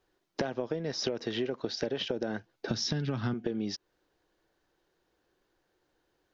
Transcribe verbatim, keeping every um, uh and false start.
در واقع این استراتژی را گسترش داده‌اند تا سن را هم بمیزند.